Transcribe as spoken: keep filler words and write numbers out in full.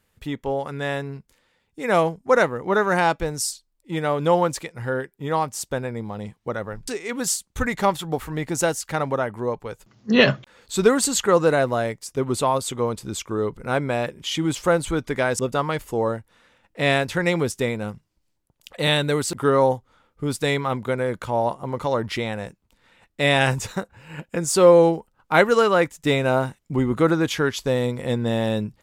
people. And then, you know, whatever, whatever happens, you know, no one's getting hurt. You don't have to spend any money, whatever. It was pretty comfortable for me because that's kind of what I grew up with. Yeah. So there was this girl that I liked that was also going to this group, and I met. She was friends with the guys who lived on my floor, and her name was Dana. And there was a girl whose name I'm going to call, I'm going to call her Janet. And, and so I really liked Dana. We would go to the church thing, and then